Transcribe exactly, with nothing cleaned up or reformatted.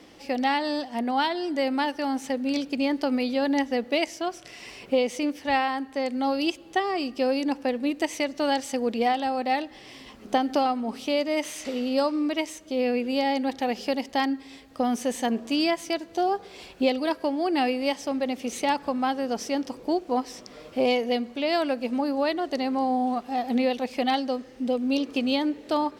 Regional anual de más de once mil quinientos millones de pesos, eh, cifra antes no vista y que hoy nos permite, cierto, dar seguridad laboral tanto a mujeres y hombres que hoy día en nuestra región están con cesantía, ¿cierto? Y algunas comunas hoy día son beneficiadas con más de doscientos cupos eh, de empleo, lo que es muy bueno. Tenemos a nivel regional dos mil quinientos